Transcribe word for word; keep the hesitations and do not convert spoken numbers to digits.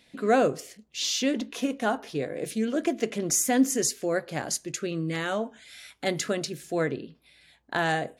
Growth should kick up here. If you look at the consensus forecast between now and twenty forty, uh,